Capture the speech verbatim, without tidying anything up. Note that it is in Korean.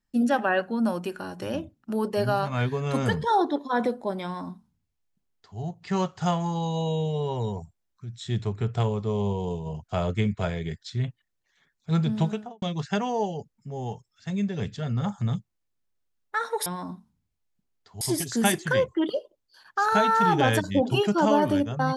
닌자 말고는 어디 가야 음. 돼? 뭐 닌자 내가 말고는 도쿄타워도 가야 될 거냐? 도쿄타워. 그렇지, 도쿄타워도 가긴 봐야겠지. 아, 근데 음, 도쿄타워 말고 새로 뭐 생긴 데가 있지 않나? 하나? 아, 혹시, 어, 도, 도쿄 혹시 그 스카이트리. 스카이트리? 아, 스카이트리 맞아. 가야지. 거기 가봐야 도쿄타워를 왜 가? 되겠다.